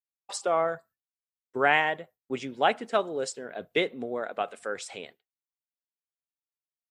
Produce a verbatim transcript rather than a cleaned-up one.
star, Brad, would you like to tell the listener a bit more about The First Hand?